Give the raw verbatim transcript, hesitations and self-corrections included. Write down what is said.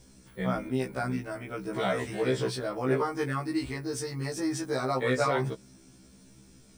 En, bueno, ni es tan dinámico el tema claro, de dirigentes. Por eso, o sea, vos le mantenés a un dirigente de seis meses y se te da la vuelta. Exacto.